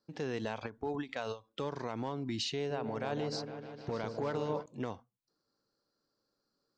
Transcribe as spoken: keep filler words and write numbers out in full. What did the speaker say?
Presidente de la República Doctor Ramón Villeda Morales, por acuerdo No.